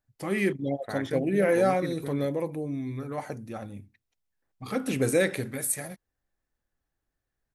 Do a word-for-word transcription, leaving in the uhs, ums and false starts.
طيب ما كان فعشان كده طبيعي ممكن يعني، كنا يكون. برضو م- الواحد يعني ما كنتش بذاكر بس يعني